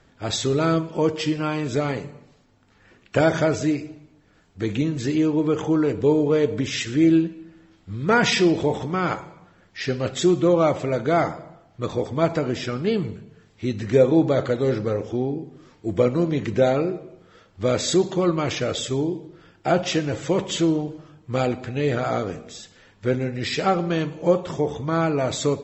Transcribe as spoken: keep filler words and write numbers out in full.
הסולם עוד שיניים זין, תחזי, בגין זעירו וכו'. בואו ראה, בשביל משהו חוכמה שמצאו דור ההפלגה מחוכמת הראשונים, התגרו בהקדוש ברוך הוא ובנו מגדל ועשו כל מה שעשו עד שנפוצו מעל פני הארץ, ולא נשאר מהם עוד חוכמה לעשות